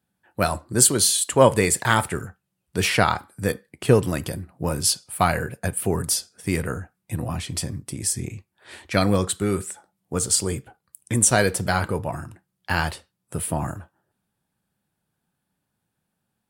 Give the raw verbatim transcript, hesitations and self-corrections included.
Well, this was twelve days after the shot that killed Lincoln was fired at Ford's Theater in Washington, D C John Wilkes Booth was asleep inside a tobacco barn at the farm.